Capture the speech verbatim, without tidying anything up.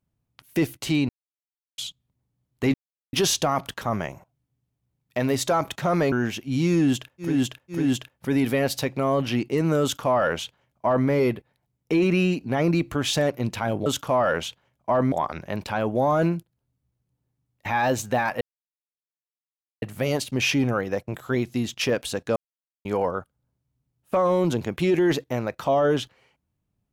fifteen years. They just stopped coming. And they stopped coming. Used, used, used for the advanced technology in those cars are made eighty, ninety percent in Taiwan. Those cars are Taiwan, and Taiwan has that advanced machinery that can create these chips that go in your phones and computers and the cars.